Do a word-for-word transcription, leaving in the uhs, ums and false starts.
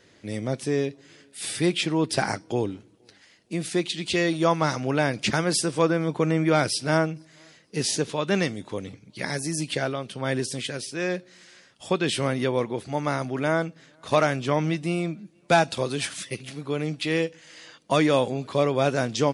نعمت فکر و تعقل. این فکری که یا معمولاً کم استفاده میکنیم یا اصلاً استفاده نمی کنیم. یه عزیزی که الان تو مجلس نشسته خودش من یه بار گفت ما معمولاً کار انجام میدیم بعد تازه شو فکر میکنیم که آیا اون کار رو باید انجام